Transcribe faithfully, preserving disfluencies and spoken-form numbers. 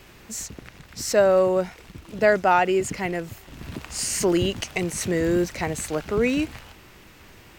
So their body's kind of sleek and smooth, kind of slippery.